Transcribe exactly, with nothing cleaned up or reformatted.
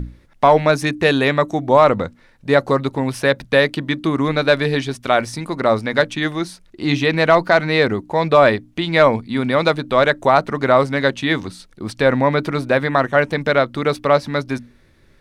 Palmas e Telêmaco Borba. De acordo com o CEPTEC, Bituruna deve registrar cinco graus negativos e General Carneiro, Condói, Pinhão e União da Vitória quatro graus negativos. Os termômetros devem marcar temperaturas próximas de